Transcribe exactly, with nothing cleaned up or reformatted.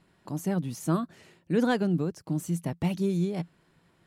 Cancer du sein, le Dragon Boat consiste à pagayer